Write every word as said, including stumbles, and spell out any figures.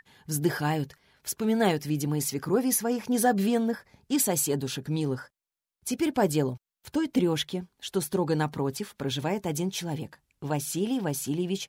Вздыхают, вспоминают, видимо, и свекровей своих незабвенных, и соседушек милых. Теперь по делу. В той трёшке, что строго напротив, проживает один человек — Василий Васильевич